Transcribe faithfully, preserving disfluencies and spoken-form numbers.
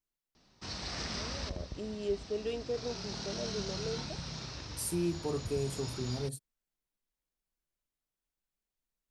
¿Y es que lo interrumpiste en algún momento? Sí, porque sufrí una lesión.